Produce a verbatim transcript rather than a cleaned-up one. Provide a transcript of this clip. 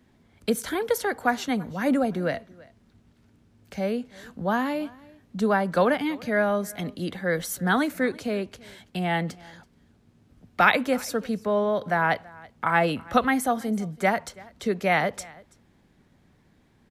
It's time to start questioning, why do I do it? Okay? Why do I go to Aunt Carol's and eat her smelly fruitcake and buy gifts for people that I put myself into debt to get